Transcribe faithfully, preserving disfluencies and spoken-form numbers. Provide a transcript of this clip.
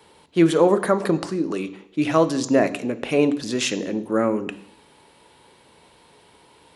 He was overcome completely. He held his neck in a pained position and groaned.